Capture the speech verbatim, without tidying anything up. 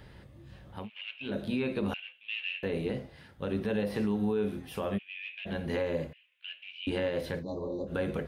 हम लकी है कि भारत में रह रही है और इधर ऐसे लोग हुए, स्वामी विवेकानंद है, गांधी जी है, सरदार वल्लभ भाई पटेल